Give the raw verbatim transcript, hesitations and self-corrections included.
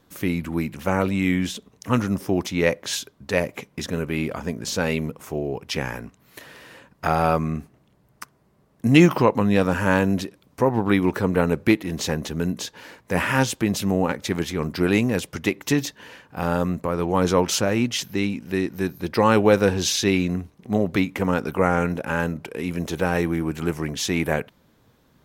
feed wheat values. one hundred forty X D E C is going to be, I think, the same for Jan. Um, new crop, on the other hand, probably will come down a bit in sentiment. There has been some more activity on drilling, as predicted um, by the wise old sage. The, the, the, the dry weather has seen more beet come out of the ground, and even today we were delivering seed out